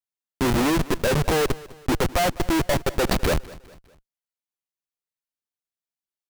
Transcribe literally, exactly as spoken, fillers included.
is used to encode the opacity of the texture.